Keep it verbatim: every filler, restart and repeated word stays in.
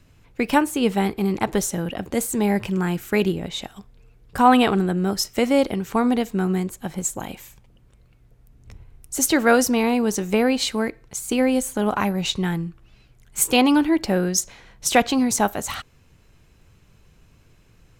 recounts the event in an episode of This American Life radio show, calling it one of the most vivid and formative moments of his life. Sister Rosemary was a very short, serious little Irish nun, standing on her toes, stretching herself as high